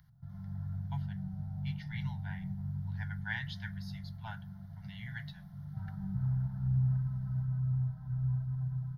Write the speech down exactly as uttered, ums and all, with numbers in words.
Often, each renal vein will have a branch that receives blood from the ureter.